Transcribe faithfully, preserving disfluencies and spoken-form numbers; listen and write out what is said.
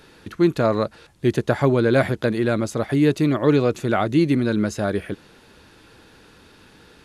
وينتر لتتحول لاحقا إلى مسرحية عرضت في العديد من المسارح.